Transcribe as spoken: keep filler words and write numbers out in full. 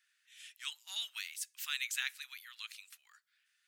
You'll always find exactly what you're looking for.